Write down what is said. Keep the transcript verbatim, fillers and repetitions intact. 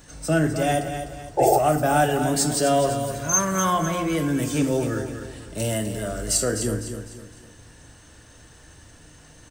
son or dad, they thought about it amongst themselves. Like, I don't know, maybe. And then they came over and uh, they started doing it.